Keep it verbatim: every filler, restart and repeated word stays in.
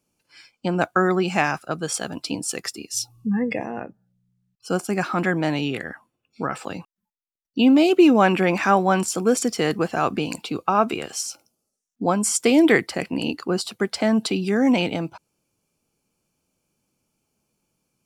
in the early half of the seventeen sixties. My God. So it's like one hundred men a year, roughly. You may be wondering how one solicited without being too obvious. One standard technique was to pretend to urinate in